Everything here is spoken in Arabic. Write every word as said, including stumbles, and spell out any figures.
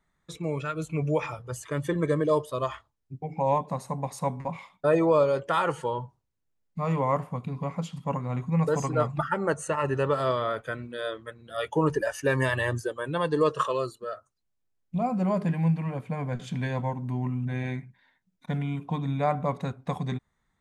اسمه مش عارف اسمه بوحة، بس كان فيلم جميل قوي بصراحة. بوحة، اه بتاع صبح صبح. ايوه انت عارفه اه. ايوه عارفه اكيد، ما حدش اتفرج عليه، كلنا بس اتفرجنا لا، عليه. محمد سعد ده بقى كان من أيقونة الأفلام يعني أيام زمان، إنما دلوقتي خلاص بقى. لا دلوقتي اليومين دول الافلام مبقتش اللي هي برضه اللي كان الكود اللي قاعد بقى بتاعت تاخد